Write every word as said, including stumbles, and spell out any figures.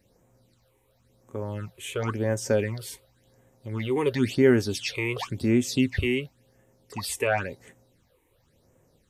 go on Show Advanced Settings. And what you want to do here is just change from D H C P to static.